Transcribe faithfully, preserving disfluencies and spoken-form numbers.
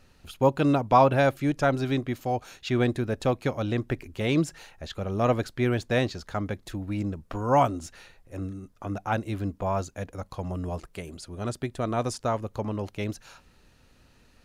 We've spoken about her a few times even before she went to the Tokyo Olympic Games. And she got a lot of experience there, and she's come back to win bronze in, on the uneven bars at the Commonwealth Games. We're going to speak to another star of the Commonwealth Games.